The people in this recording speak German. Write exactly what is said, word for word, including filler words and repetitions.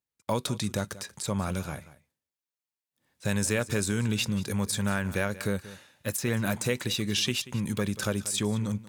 Autodidakt zur Malerei. Seine sehr persönlichen und emotionalen Werke erzählen alltägliche Geschichten über die Tradition und